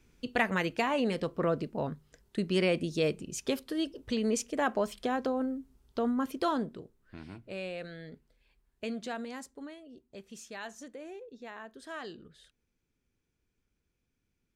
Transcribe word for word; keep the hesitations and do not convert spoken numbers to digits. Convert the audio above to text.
πραγματικά είναι το πρότυπο του υπηρέτη ηγέτη. Σκέφτομαι ότι πλυνίσκει τα πόθηκια των, των μαθητών του. Mm-hmm. Ε, εν τζαμέ, ας πούμε, θυσιάζεται για τους άλλους.